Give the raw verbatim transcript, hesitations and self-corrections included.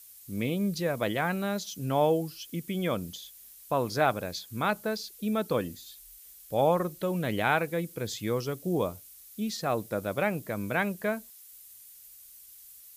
Menja avellanes, nous i pinyons, pels arbres, mates i matolls. Porta una llarga i preciosa cua i salta de branca en branca